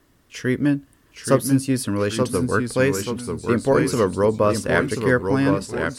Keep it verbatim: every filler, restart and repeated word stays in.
Treatment, Treatment substance use in relation to the workplace, the importance of a robust aftercare plan,